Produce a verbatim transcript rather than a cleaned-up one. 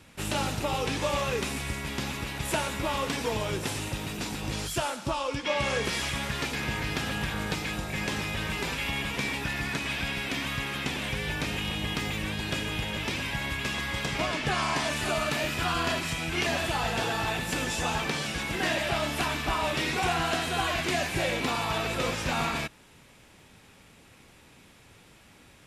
Sankt Pauli Boys, Sankt Pauli Boys, Sankt Pauli Boys. Und da ist so nicht falsch, ihr seid allein zu schwach. Mit uns Sankt Pauli Boys seid ihr zehnmal so stark.